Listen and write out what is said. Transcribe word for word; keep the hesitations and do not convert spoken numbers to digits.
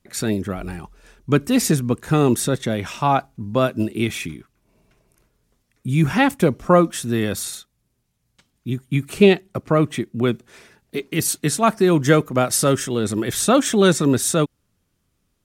vaccines right now. But this has become such a hot button issue. You have to approach this. You you can't approach it with. It's it's like the old joke about socialism. If socialism is so